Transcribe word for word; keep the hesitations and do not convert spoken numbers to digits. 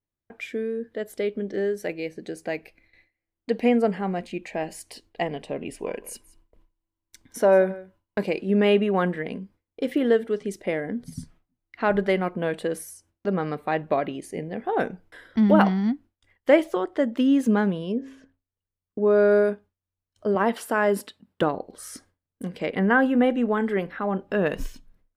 true that statement is. I guess it just like depends on how much you trust Anatoly's words. So, okay, you may be wondering, if he lived with his parents, how did they not notice the mummified bodies in their home? Mm-hmm. Well, they thought that these mummies were life-sized dolls. Okay, and now you may be wondering how on earth